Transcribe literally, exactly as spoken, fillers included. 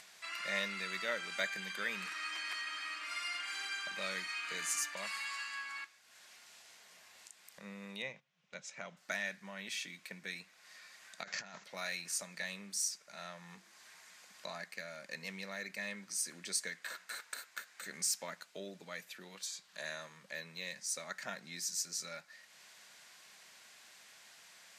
And there we go, we're back in the green. Although, there's the spike. And yeah, that's how bad my issue can be. I can't play some games, um, like uh, an emulator game, because it will just go and spike all the way through it. Um, and yeah, so I can't use this as a